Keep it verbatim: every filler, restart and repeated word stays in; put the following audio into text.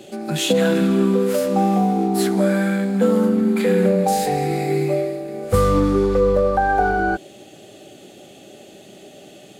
A shadow floats where none can see.